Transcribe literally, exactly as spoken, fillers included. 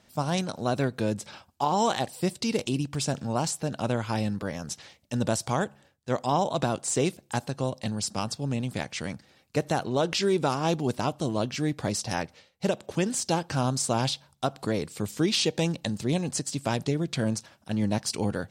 fine leather goods, all at fifty to eighty percent less than other high-end brands. And the best part? They're all about safe, ethical, and responsible manufacturing. Get that luxury vibe without the luxury price tag. Hit up quince.com slash upgrade for free shipping and three sixty-five day returns on your next order.